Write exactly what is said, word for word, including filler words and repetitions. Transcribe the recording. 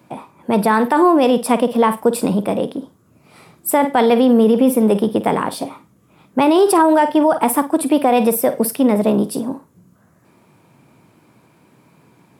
میں جانتا ہوں میری اچھا کے خلاف کچھ نہیں کرے گی۔ سر پلوی میری بھی زندگی کی تلاش ہے، میں نہیں چاہوں گا کہ وہ ایسا کچھ بھی کرے جس سے اس کی نظریں نیچی ہوں۔